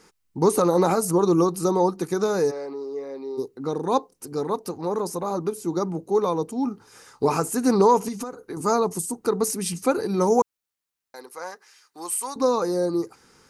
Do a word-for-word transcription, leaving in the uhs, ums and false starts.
بص، انا انا حاسس برضو اللي هو زي ما قلت كده، يعني يعني جربت جربت مره صراحه البيبسي وجاب كولا على طول، وحسيت ان هو في فرق فعلا في السكر، بس مش الفرق اللي هو يعني فاهم. والصودا يعني